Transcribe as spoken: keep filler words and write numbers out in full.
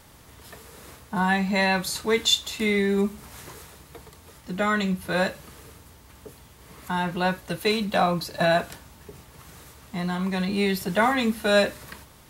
I have switched to the darning foot. I've left the feed dogs up, and I'm going to use the darning foot